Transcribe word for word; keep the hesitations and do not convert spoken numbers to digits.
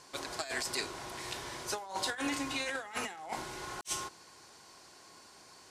what the platters do. So I'll turn the computer on now.